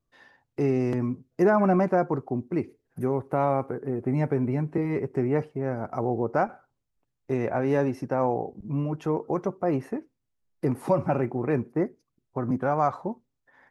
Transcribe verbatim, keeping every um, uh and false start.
Eh, Era una meta por cumplir. Yo estaba, eh, tenía pendiente este viaje a, a Bogotá. Eh, había visitado muchos otros países en forma recurrente por mi trabajo